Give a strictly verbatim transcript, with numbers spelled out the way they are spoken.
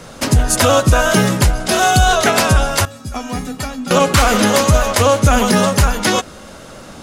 Slow time, no time, no time, no time.